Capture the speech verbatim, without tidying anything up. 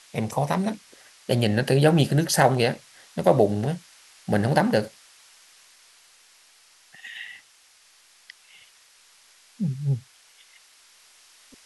em khó tắm lắm. Để nhìn nó tự giống như cái nước sông vậy á, nó có bùn á, mình không tắm được.